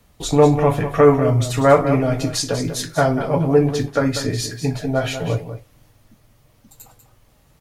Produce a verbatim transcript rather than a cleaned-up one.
non-profit programs throughout the United States and, on a limited basis, internationally.